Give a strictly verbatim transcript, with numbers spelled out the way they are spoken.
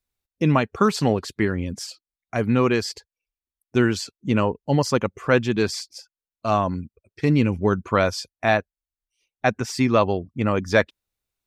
in my personal experience, I've noticed there's, you know, almost like a prejudiced um, opinion of WordPress at at the C-level, you know, executive